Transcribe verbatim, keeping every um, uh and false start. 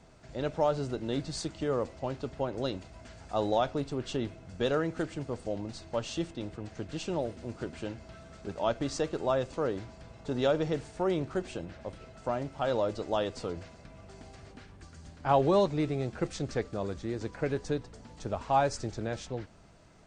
Enterprises that need to secure a point-to-point link are likely to achieve better encryption performance by shifting from traditional encryption with IPsec at layer three to the overhead-free encryption of frame payloads at layer two. Our world-leading encryption technology is accredited to the highest international